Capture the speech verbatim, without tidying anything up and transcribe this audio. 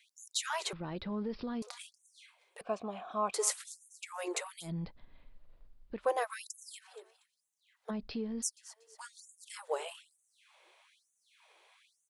try to write all this lightly, because my heart is drawing to an end. But when I write of him, my tears will find their way.